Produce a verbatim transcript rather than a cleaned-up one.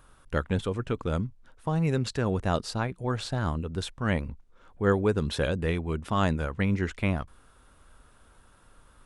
Darkness overtook them, finding them still without sight or sound of the spring, where Witham said they would find the Rangers' camp.